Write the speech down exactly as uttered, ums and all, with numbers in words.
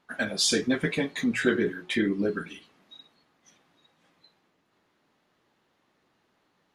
and a significant contributor to Liberty.